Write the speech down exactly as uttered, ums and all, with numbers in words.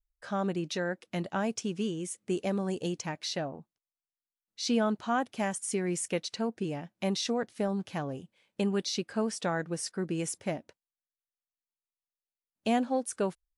Comedy Jerk and I T V's The Emily Atack Show. She on podcast series Sketchtopia and short film Kelly, in which she co-starred with Scroobius Pip. Ann Holt's Go